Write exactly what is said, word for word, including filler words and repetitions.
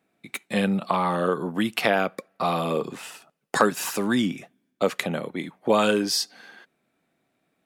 in our recap of part three of Kenobi was